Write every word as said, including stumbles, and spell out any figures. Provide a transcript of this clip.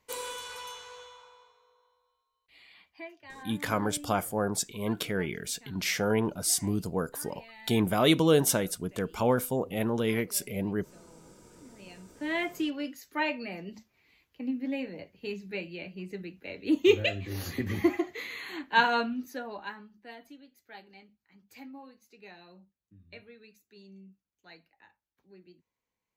e-commerce platforms, and carriers, ensuring a smooth workflow. Gain valuable insights with their powerful analytics and reports. thirty weeks pregnant. Can you believe it? He's big. Yeah, he's a big baby. Very big baby. um, so I'm thirty weeks pregnant and ten more weeks to go. Mm-hmm. Every week's been like, uh, we've been